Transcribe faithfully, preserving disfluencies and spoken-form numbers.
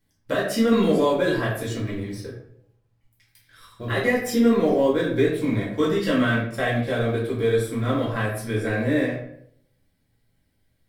بعد تیم مقابل حدسشو می‌نویسه. خب. اگر تیم مقابل بتونه کدی که من سعی می‌کردم به تو برسونم و حدس بزنه،